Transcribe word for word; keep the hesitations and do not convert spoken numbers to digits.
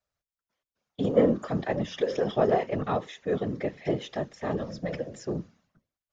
Ihnen kommt eine Schlüsselrolle im Aufspüren gefälschter Zahlungsmittel zu.